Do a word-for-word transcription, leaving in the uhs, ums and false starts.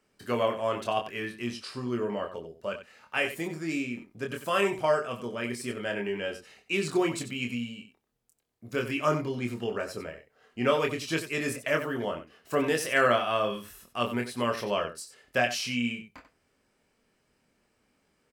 to go out on top is is truly remarkable. But I think the the defining part of the legacy of Amanda Nunes is going to be the the the unbelievable resume. You know, like it's just it is everyone from this era of of mixed martial arts that she